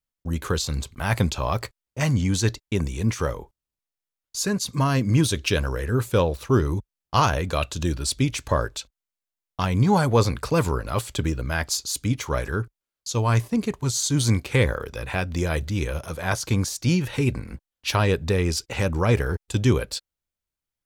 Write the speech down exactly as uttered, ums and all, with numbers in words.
rechristened Macintalk, and use it in the intro. Since my music generator fell through, I got to do the speech part. I knew I wasn't clever enough to be the Mac's speechwriter, so I think it was Susan Kerr that had the idea of asking Steve Hayden, Chiat Day's head writer, to do it.